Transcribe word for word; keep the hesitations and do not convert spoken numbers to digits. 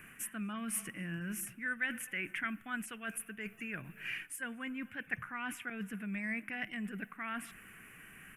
the most is, you're a red state, Trump won, so what's the big deal? So when you put the crossroads of America into the cross